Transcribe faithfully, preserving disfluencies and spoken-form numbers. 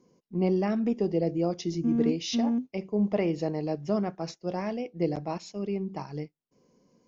Nell'ambito della diocesi di Brescia è compresa nella zona pastorale della Bassa Orientale.